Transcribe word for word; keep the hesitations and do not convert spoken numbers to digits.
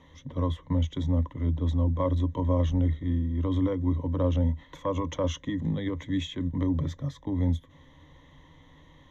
Dorosły mężczyzna, który doznał bardzo poważnych i rozległych obrażeń twarzoczaszki. No i oczywiście był bez kasku, więc